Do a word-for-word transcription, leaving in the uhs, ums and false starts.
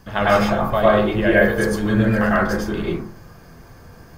how Shopify A P I fits within the context of A P I.